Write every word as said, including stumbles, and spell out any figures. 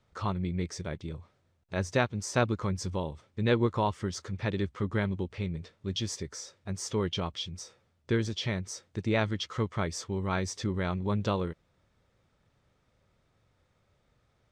economy makes it ideal. As dApp and stablecoins evolve, the network offers competitive programmable payment, logistics, and storage options. There is a chance that the average C R O price will rise to around one dollar.